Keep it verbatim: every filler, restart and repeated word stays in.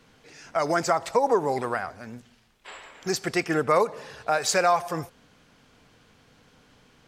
Uh, once October rolled around, and this particular boat uh, set off from